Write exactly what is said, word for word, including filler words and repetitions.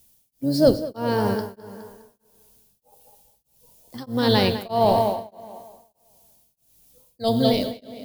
รู้สึกว่าทำอะไรก็ล้มเหลว